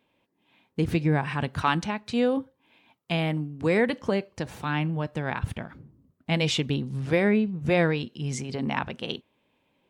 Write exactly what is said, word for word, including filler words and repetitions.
They figure out how to contact you and where to click to find what they're after. And it should be very, very easy to navigate.